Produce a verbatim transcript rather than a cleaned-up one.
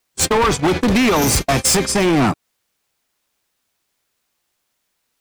Stores with the deals at six A M